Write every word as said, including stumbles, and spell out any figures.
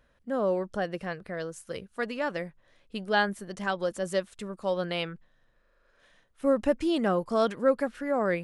"No," replied the Count carelessly. "For the other." He glanced at the tablets as if to recall the name. "For Peppino, called Roccapriori."